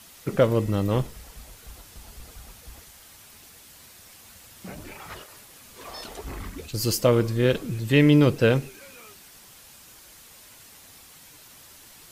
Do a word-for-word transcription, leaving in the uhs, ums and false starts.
Rurka wodna, no. Jeszcze zostały dwie, dwie minuty.